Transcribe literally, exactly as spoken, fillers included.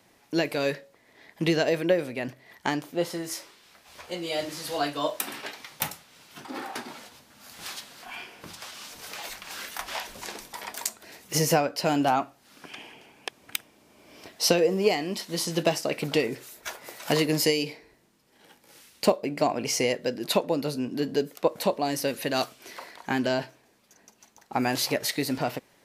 let go and do that over and over again. And this is, in the end, this is what I got. This is how it turned out. So in the end, this is the best I could do. As you can see, top, you can't really see it, but the top one doesn't, the, the top lines don't fit up, and uh, I managed to get the screws in perfect.